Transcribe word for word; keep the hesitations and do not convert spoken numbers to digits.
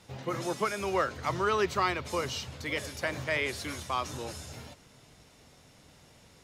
Put, we're putting in the work. I'm really trying to push to get to ten K as soon as possible.